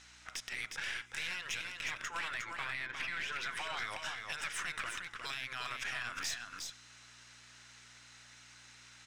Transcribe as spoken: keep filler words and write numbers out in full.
tape, the engine kept running by infusions of oil and the frequent laying on of hands.